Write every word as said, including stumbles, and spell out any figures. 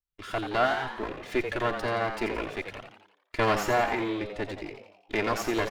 خلاها الفكرة تلو الفكرة كوسائل للتجديد لنصل